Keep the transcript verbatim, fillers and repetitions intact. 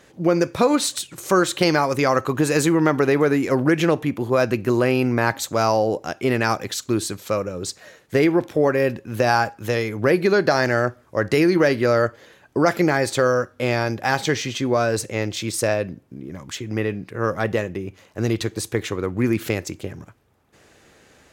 When the Post first came out with the article, because as you remember, they were the original people who had the Ghislaine Maxwell uh, In-N-Out exclusive photos. They reported that the regular diner, or Daily Regular, recognized her and asked her who she was, and she said, you know, she admitted her identity, and then he took this picture with a really fancy camera.